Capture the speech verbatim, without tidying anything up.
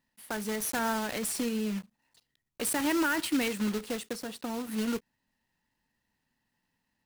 fazer essa, esse, esse arremate mesmo do que as pessoas estão ouvindo.